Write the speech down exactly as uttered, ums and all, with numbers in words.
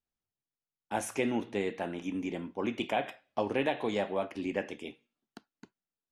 Azken urteetan egin diren politikak aurrerakoiagoak lirateke.